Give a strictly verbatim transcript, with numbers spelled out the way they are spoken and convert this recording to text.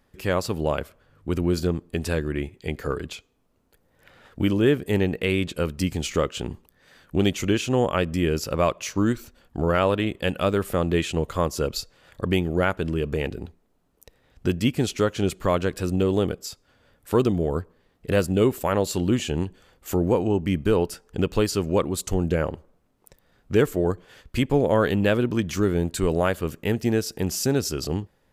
chaos of life with wisdom, integrity, and courage. We live in an age of deconstruction, when the traditional ideas about truth, morality, and other foundational concepts are being rapidly abandoned. The deconstructionist project has no limits. Furthermore, it has no final solution for what will be built in the place of what was torn down. Therefore, people are inevitably driven to a life of emptiness and cynicism